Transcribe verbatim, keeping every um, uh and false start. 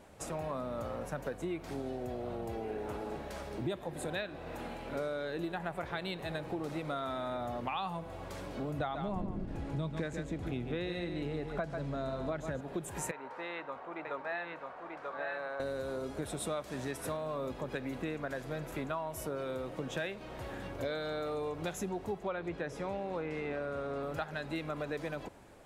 Euh, sympathique ou, ou bien professionnel euh, اللي نحن فرحانين ان نكونوا ديما معاهم وندعموهم. دونك انستيتيو بريفي اللي هي تقدم برشا بوكو دو سبيسياليتي دون تو لي دومين دون تو لي دومين كو سو سوا في جيستيون كونتابيليتي مانجمنت فينانس كل شيء. ميرسي بوكو بور لانفيتاسيون. ونحن ديما ماذا بينا